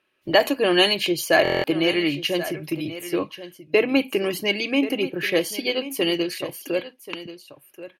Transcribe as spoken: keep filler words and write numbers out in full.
Dato che non è necessario ottenere le licenze di utilizzo, permette uno snellimento dei processi di adozione del software.